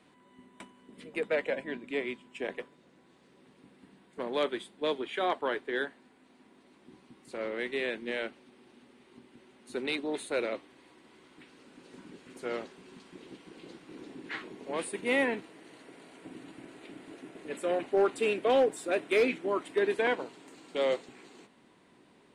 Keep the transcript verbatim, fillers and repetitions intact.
Let me get back out here to the gauge and check it. It's my lovely, lovely shop right there. So again, yeah, it's a neat little setup. So once again, it's on fourteen volts. That gauge works good as ever. So